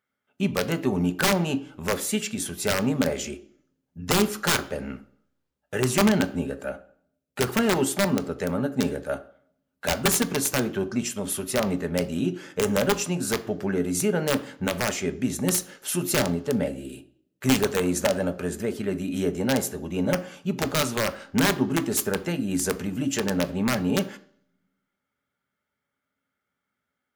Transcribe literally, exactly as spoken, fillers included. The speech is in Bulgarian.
И бъдете уникални във всички социални мрежи. Дейв Карпен. Резюме на книгата. Каква е основната тема на книгата? Как да се представите отлично в социалните медии е наръчник за популяризиране на вашия бизнес в социалните медии. Книгата е издадена през две хиляди и единадесета година и показва най-добрите стратегии за привличане на внимание